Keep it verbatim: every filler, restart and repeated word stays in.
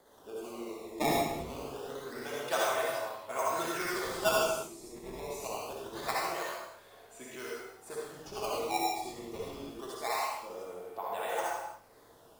C'est que cette culture, c'est une technique de costard euh, par derrière.